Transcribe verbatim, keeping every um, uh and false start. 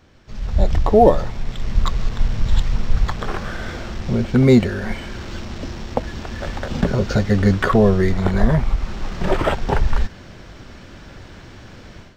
at the core with the meter. That looks like a good core reading there.